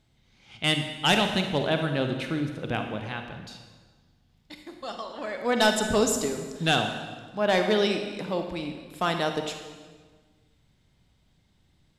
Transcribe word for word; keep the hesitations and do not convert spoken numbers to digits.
And I don't think we'll ever know the truth about what happened. Well, we're, we're not supposed to. No. What I really hope we find out the truth